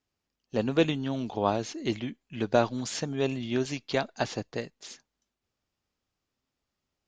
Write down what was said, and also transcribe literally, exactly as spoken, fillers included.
La nouvelle Union hongroise élut le baron Sámuel Josika à sa tête.